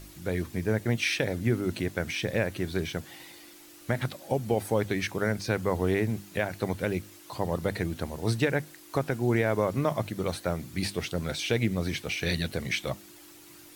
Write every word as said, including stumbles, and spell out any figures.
bejutni, de nekem nincs se jövőképem, se elképzelésem. Meg hát abba a fajta iskolarendszerben, ahol én jártam, ott elég hamar bekerültem a rossz gyerek kategóriába, na, akiből aztán biztos nem lesz se gimnazista, se egyetemista.